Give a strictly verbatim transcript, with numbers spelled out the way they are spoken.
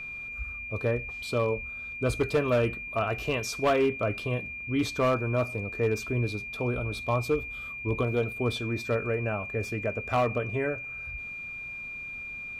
Okay, so let's pretend like uh, I can't swipe, I can't restart or nothing. Okay, the screen is just totally unresponsive. We're going to go ahead and force a restart right now. Okay, so you got the power button here.